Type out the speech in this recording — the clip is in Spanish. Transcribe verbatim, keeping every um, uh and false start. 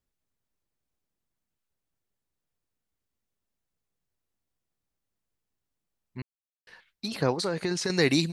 Hija, vos sabés que el senderismo